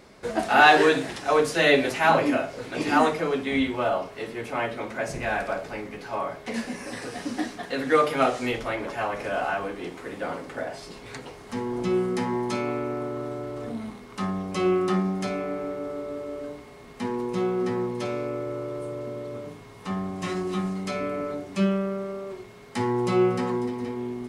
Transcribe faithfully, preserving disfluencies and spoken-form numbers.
I would, I would say Metallica. Metallica would do you well if you're trying to impress a guy by playing the guitar. If a girl came up to me playing Metallica, I would be pretty darn impressed.